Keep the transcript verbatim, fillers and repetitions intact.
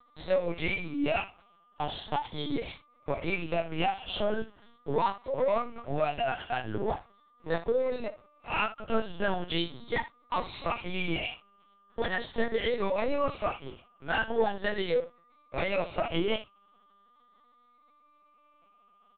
الزوجية الصحيح وإن لم يحصل وطء ولا خلوة. نقول عقد الزوجية الصحيح ونستبعد غير الصحيح. ما هو الذي غير الصحيح؟